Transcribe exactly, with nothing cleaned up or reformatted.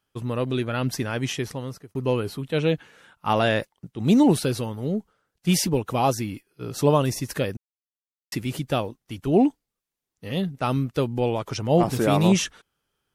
To sme robili v rámci najvyššej slovenskej futbalovej súťaže, ale tú minulú sezónu ty si bol kvázi slovanistická jedna, si vychytal titul, nie? Tam to bol akože mohutný finish.